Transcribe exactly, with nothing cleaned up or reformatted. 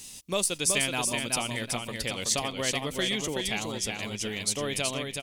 Most of the standout moments on here come from Taylor's songwriting with her usual talents in imagery and storytelling.